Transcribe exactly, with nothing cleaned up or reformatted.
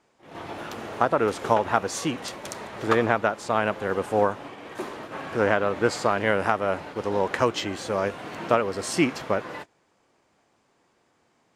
I thought it was called Have a Seat, because they didn't have that sign up there before. They had a, this sign here, have a with a little coachy, so I thought it was a seat, but